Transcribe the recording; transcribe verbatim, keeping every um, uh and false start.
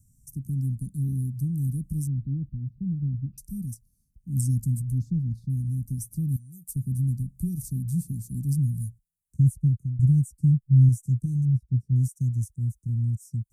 Stypendium kropka pe el dumnie reprezentuje. Państwo mogą już teraz zacząć buszować na tej stronie. My przechodzimy do pierwszej dzisiejszej rozmowy. Kacper Kondracki, moje stypendium, specjalista do spraw promocji